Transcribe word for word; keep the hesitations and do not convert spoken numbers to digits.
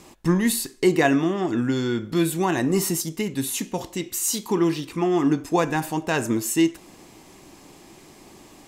plus également le besoin, la nécessité de supporter psychologiquement le poids d'un fantasme. C'est